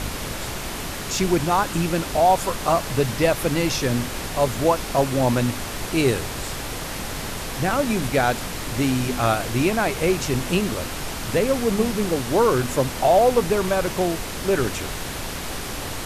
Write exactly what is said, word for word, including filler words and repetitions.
She would not even offer up the definition of what a woman is. Now you've got the, uh, the N I H in England. They are removing a word from all of their medical literature.